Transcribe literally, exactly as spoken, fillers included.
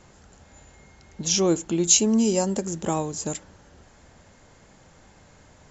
джой включи мне яндекс браузер